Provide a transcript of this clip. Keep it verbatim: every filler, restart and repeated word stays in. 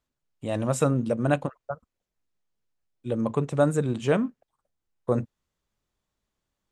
يعني مثلا لما انا كنت لما كنت بنزل الجيم كنت